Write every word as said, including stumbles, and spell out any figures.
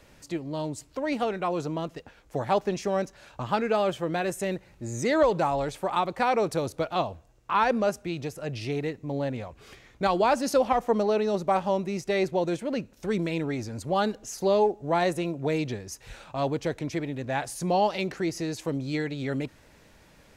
Student loans, three hundred dollars a month for health insurance, one hundred dollars for medicine, zero dollars for avocado toast. But oh, I must be just a jaded millennial. Now, why is it so hard for millennials to buy a home these days? Well, there's really three main reasons. One, slow rising wages, uh, which are contributing to that. Small increases from year to year. Make